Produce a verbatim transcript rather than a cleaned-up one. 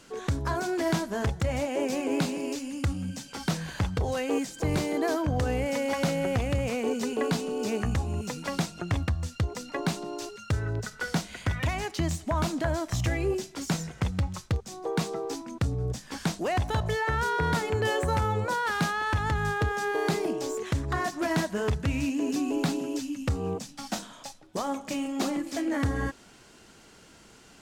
Another day wasting away. Can't just wander the streets with the blinders on my eyes. I'd rather be walking with the night.